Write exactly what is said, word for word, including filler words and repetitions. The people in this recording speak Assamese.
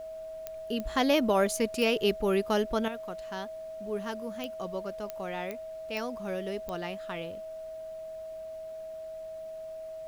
ইফালে বৰচেতিয়াই এই পৰিকল্পনাৰ কথা বুঢ়াগোহাঁইক অৱগত কৰাৰ তেওঁ ঘৰলৈ পলাই সাৰে।